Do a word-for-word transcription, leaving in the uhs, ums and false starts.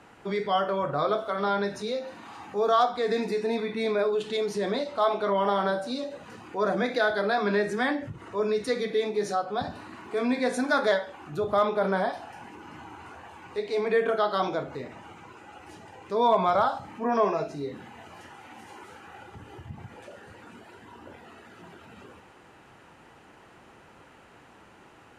भी पार्ट वो डेवलप करना आना चाहिए और आपके दिन जितनी भी टीम है उस टीम से हमें काम करवाना आना चाहिए और हमें क्या करना है मैनेजमेंट और नीचे की टीम के साथ में कम्युनिकेशन का गैप जो काम करना है एक इमीडिएटर का काम करते हैं तो वो हमारा पूर्ण होना चाहिए।